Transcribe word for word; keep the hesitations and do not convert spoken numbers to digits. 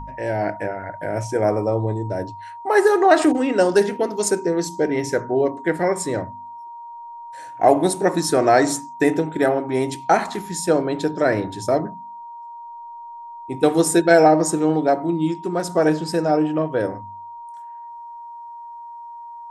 É a, é a, é a cilada da humanidade. Mas eu não acho ruim, não, desde quando você tem uma experiência boa, porque fala assim, ó. Alguns profissionais tentam criar um ambiente artificialmente atraente, sabe? Então você vai lá, você vê um lugar bonito, mas parece um cenário de novela.